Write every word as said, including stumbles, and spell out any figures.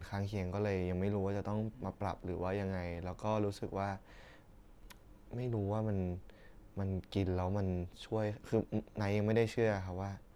ข้างเคียงก็เลยยังไม่รู้ว่าจะต้องมาปรับหรือว่ายังไงแล้วก็รู้สึกว่าไม่รู้ว่ามันมันกินแล้วมันช่วยคือนายยังไม่ได้เชื่อครับว่า